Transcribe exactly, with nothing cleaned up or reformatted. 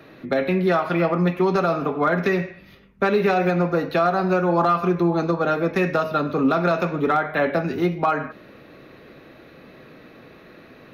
Batting की आखिरी over में चौदह रन रिक्वायर्ड थे। पहली चार गेंदों पे चार रन और आखिरी दो गेंदों पर रह गए थे दस रन। तो लग रहा था गुजरात टाइटंस एक बॉल